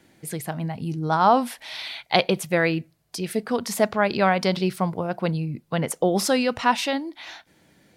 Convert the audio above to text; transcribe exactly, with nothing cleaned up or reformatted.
It's like something that you love. It's very difficult to separate your identity from work when you when it's also your passion.